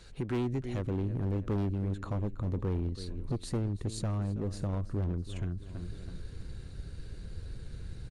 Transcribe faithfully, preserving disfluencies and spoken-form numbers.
He breathed heavily, and his breathing was covered by the breeze, which seemed to sigh with soft remonstrance.